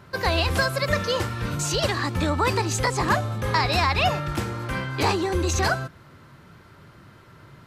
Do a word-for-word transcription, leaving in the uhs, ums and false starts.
なんか演奏するときシール貼って覚えたりしたじゃん。あれあれライオンでしょ。